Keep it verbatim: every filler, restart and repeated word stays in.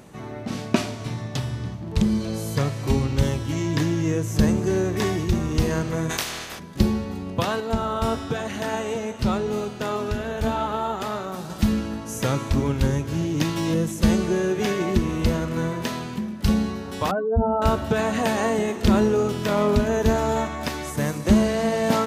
සකුණ ගිය සැඟවී යන පලා පැහැයේ කළු තවරා සකුණ ගිය සැඟවී යන පලා පැහැයේ කළු තවරා සැඳෑ